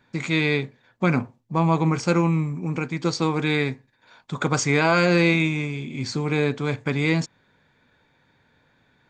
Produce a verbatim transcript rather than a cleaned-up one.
Así que, bueno, vamos a conversar un, un ratito sobre tus capacidades y, y sobre tu experiencia.